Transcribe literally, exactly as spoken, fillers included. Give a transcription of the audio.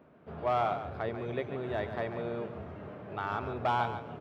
ว่าใครมือเล็กมือใหญ่ใครมือหนามือบาง